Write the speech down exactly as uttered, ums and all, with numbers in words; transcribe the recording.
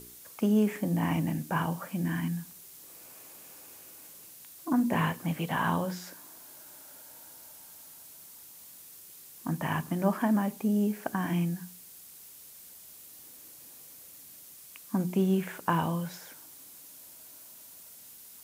tief in deinen Bauch hinein und atme wieder aus und atme noch einmal tief ein und tief aus